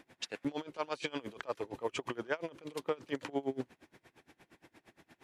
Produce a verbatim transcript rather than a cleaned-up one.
Momentan mașina nu e dotată cu cauciucurile de iarnă pentru că timpul